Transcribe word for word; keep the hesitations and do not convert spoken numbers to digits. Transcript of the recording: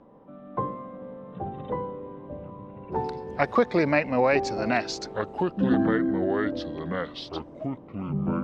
I quickly make my way to the nest. I quickly make my way to the nest. I quickly make